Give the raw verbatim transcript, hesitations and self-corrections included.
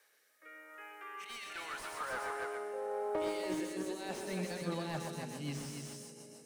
He endures forever. He is everlasting, everlasting. He's